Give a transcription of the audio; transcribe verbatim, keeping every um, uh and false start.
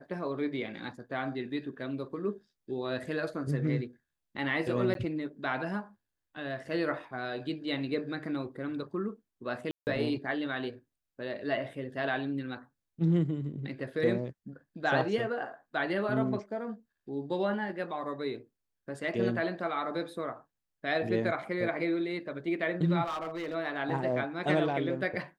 خدتها اوريدي، يعني انا خدتها عندي البيت والكلام ده كله، وخالي اصلا سابها مهم. لي. انا عايز اقول تمام. لك ان بعدها آه، خالي راح، آه، جدي يعني جاب مكنه والكلام ده كله، وبقى خالي بقى ايه تمام. يتعلم عليها. فلا لا يا خالي تعالى علمني المكنه. انت فاهم. تمام. صح بعديها صح. بقى بعديها بقى مم. ربك كرم وبابا انا جاب عربيه. فساعتها انا جامد. اتعلمت على العربيه بسرعه. فعارف انت، جامد. راح خالي راح جاي يقول لي ايه طب ما تيجي تعلمني بقى على العربيه، اللي هو انا علمتك على انا المكنه اللي علمتك. وكلمتك.